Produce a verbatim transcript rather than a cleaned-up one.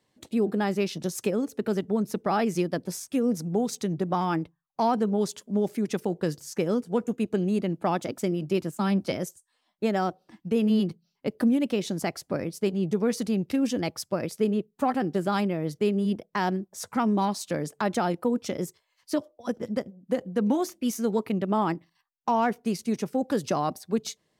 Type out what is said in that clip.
the organization to skills, because it won't surprise you that the skills most in demand are the most more future-focused skills. What do people need in projects? They need data scientists. You know, they need uh, communications experts. They need diversity inclusion experts. They need product designers. They need um, Scrum masters, agile coaches. So the, the, the most pieces of work in demand are these future-focused jobs, which